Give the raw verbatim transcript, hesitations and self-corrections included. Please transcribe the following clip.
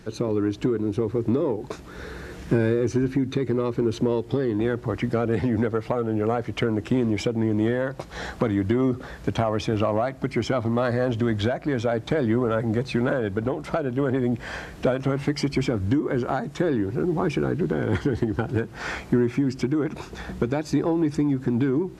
That's all there is to it and so forth. No. Uh, it's as if you'd taken off in a small plane in the airport. You got in, you've never flown in your life, you turn the key and you're suddenly in the air. What do you do? The tower says, all right, put yourself in my hands, do exactly as I tell you and I can get you landed. But don't try to do anything, try to fix it yourself. Do as I tell you. Why should I do that? I don't think about that. You refuse to do it. But that's the only thing you can do.